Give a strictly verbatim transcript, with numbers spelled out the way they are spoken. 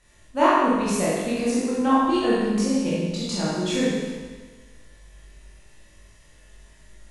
That would be said because it would not be open to him to tell the truth.